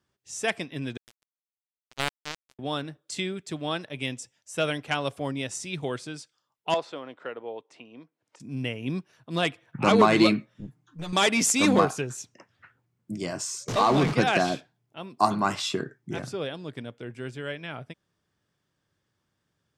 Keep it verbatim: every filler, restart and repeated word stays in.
Second in the one, two to one against Southern California Seahorses, also an incredible team name. I'm like, the I would mighty, lo- the mighty Seahorses. The, yes, oh I would put gosh. that I'm, on I'm, my shirt. Yeah. Absolutely, I'm looking up their jersey right now. I think